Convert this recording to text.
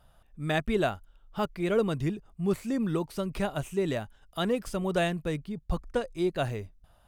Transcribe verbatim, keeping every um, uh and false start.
मॅपिला हा केरळमधील मुस्लिम लोकसंख्या असलेल्या अनेक समुदायांपैकी फक्त एक आहे.